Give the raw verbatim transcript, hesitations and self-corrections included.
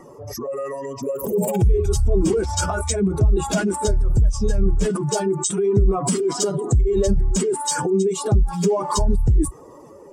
Jedes von Wish, als käme dann nicht deine Feld der Fashion, mit der du deine Tränen erwischst, da du elend bist und nicht an Dior kommst, ist